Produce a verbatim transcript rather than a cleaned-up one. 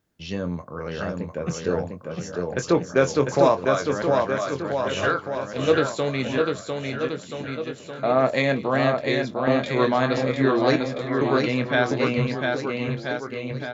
Jim earlier. Jim I think that's earlier. still. I think that's still. That's still. That's still Klopp. That's still Klopp. That's still Klopp. Sure. Another Sony. Another Sony. Another Sony. Another Sony. Uh, and Brand. And Brand to remind us if you're late to your Game Pass game. Pass game. Pass game.